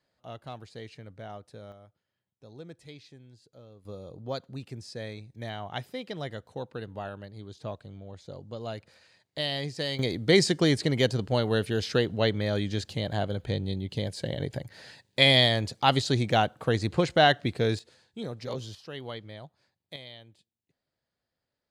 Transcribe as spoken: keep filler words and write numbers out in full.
uh, conversation about uh, the limitations of uh, what we can say now. I think in like a corporate environment, he was talking more so, but like, and he's saying basically it's going to get to the point where if you're a straight white male, you just can't have an opinion. You can't say anything. And obviously he got crazy pushback because, you know, Joe's a straight white male. And